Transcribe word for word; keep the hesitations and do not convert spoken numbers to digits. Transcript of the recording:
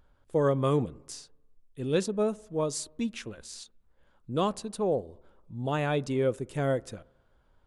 For a moment, Elizabeth was speechless. Not at all my idea of the character.